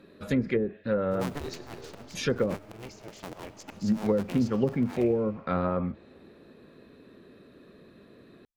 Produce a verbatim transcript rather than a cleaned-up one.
things get uh, shook up, where teams are looking for um,